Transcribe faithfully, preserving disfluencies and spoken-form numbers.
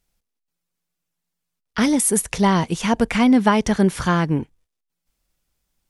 Alles ist klar, ich habe keine weiteren Fragen.